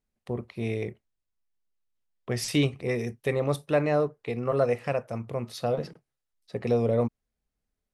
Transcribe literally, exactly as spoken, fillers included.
porque, pues sí, eh, teníamos planeado que no la dejara tan pronto, ¿sabes? O sea, que le durara un